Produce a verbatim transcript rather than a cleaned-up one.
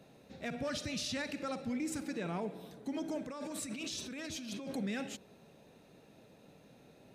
é posta em xeque pela Polícia Federal, como comprovam os seguintes trechos de documentos